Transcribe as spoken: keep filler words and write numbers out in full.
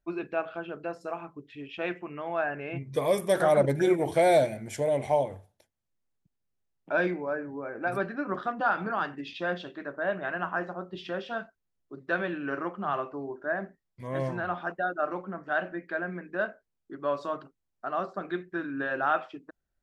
الجزء بتاع الخشب ده الصراحه كنت شايفه ان هو يعني ايه، انت قصدك على خفيف بديل قوي. الرخام مش ورق الحائط؟ ايوه ايوه، لا بديل الرخام ده اعمله عند الشاشه كده فاهم، يعني انا عايز احط الشاشه قدام الركن على طول فاهم، بحيث ان انا اه. لو حد قاعد على الركنه مش عارف ايه الكلام من ده يبقى وساطه. انا اصلا جبت ال- العفش